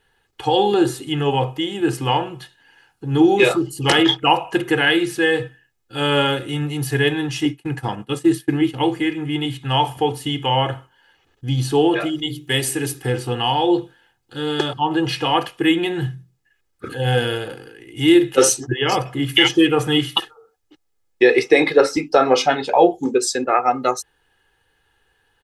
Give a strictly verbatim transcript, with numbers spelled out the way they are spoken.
tolles, innovatives Land nur Ja, so zwei Blattergreise äh, in, ins Rennen schicken kann. Das ist für mich auch irgendwie nicht nachvollziehbar, wieso die ja, nicht besseres Personal äh, an den Start bringen. Äh, irgend, das, ja, ich verstehe das nicht. ja, ich denke, das liegt dann wahrscheinlich auch ein bisschen daran, dass